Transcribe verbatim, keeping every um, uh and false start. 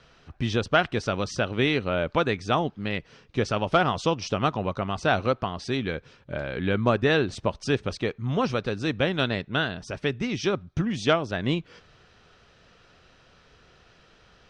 Puis j'espère que ça va servir, euh, pas d'exemple, mais que ça va faire en sorte justement qu'on va commencer à repenser le, euh, le modèle sportif. Parce que moi, je vais te dire, bien honnêtement, ça fait déjà plusieurs années